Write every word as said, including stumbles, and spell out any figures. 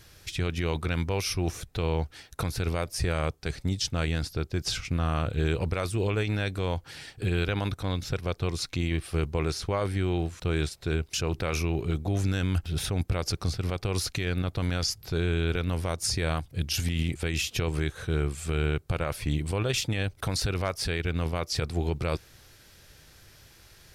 Jeśli chodzi o Gręboszów, to konserwacja techniczna i estetyczna obrazu olejnego, remont konserwatorski w Bolesławiu, to jest przy ołtarzu głównym, są prace konserwatorskie, natomiast renowacja drzwi wejściowych w parafii w Oleśnie, konserwacja i renowacja dwóch obrazów